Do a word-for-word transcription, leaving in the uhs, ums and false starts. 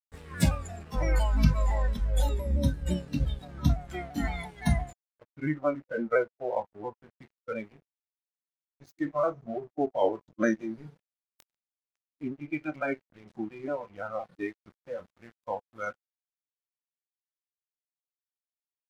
Read वाली pen drive को आप बोर्ड पे फिक्स करेंगे। इसके बाद बोर्ड को पावर सप्लाई देंगे। इंडिकेटर लाइट ब्लिंक हो रही है और यहाँ आप देख सकते हैं अपग्रेड सॉफ्टवेयर